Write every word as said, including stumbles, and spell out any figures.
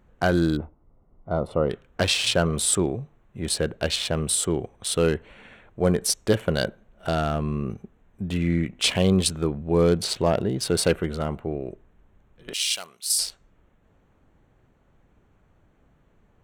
al, uh, sorry, ash-shamsu, you said ash-shamsu. So when it's definite, um, do you change the word slightly? So say, for example, shams.